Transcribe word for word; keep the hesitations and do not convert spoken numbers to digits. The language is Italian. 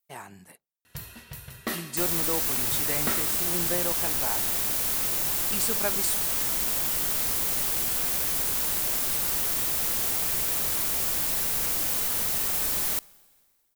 le Ande. Il giorno dopo l'incidente fu un vero calvario. I sopravvissuti